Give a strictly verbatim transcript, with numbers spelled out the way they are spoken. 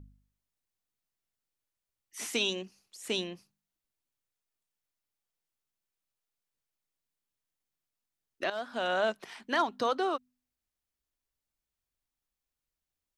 Sim, sim. Aham. Não, todo.